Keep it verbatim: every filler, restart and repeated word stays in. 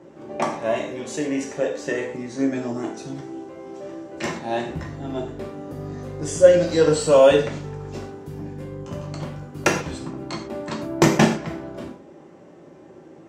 Okay, and you'll see these clips here. Can you zoom in on that, Tom? Okay, and uh, the same at the other side.